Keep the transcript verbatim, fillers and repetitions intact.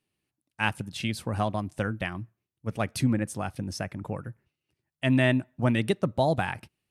after the Chiefs were held on third down with like two minutes left in the second quarter. And then when they get the ball back,